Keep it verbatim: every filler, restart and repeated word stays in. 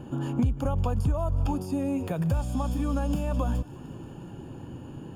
не пропадет путей. Когда смотрю на небо,